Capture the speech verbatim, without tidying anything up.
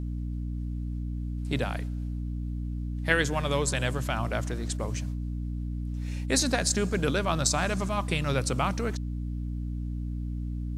He died. Harry's one of those they never found after the explosion. Isn't that stupid to live on the side of a volcano that's about to explode?